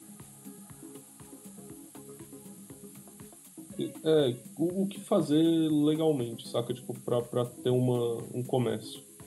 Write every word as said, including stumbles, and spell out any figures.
É, o o que fazer legalmente, saca? Tipo, pra pra ter uma um comércio.